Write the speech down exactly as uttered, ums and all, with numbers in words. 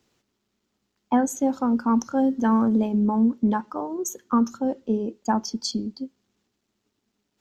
Elle se rencontre dans les monts Knuckles entre et d'altitude.